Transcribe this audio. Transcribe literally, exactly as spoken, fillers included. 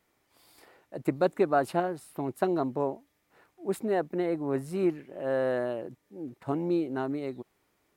तिब्बत के बादशाह सोंगत्संग गंपो, उसने अपने एक वज़ीर थोनमी नामी एक